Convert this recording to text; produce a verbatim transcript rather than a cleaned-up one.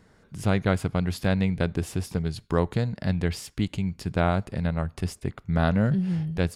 zeitgeist of understanding that the system is broken, and they're speaking to that in an artistic manner mm-hmm. that's